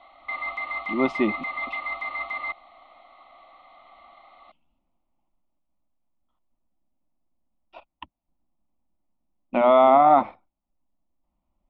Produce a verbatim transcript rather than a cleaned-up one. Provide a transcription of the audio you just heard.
E você? Ah,